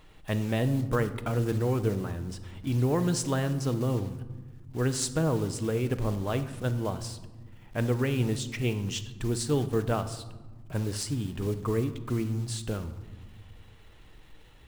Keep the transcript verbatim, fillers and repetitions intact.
And men break out of the northern lands, enormous lands alone, where a spell is laid upon life and lust, and the rain is changed to a silver dust, and the sea to a great green stone.